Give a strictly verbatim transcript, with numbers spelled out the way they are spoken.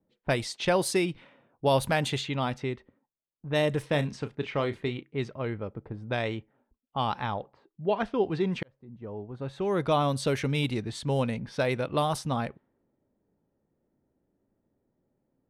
face Chelsea, whilst Manchester United, their defence of the trophy is over because they are out. What I thought was interesting, Joel, was I saw a guy on social media this morning say that last night